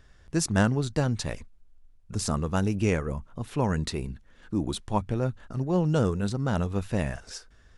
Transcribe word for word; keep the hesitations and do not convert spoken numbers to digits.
This man was Dante, the son of Alighiero, a Florentine, who was popular and well known as a man of affairs.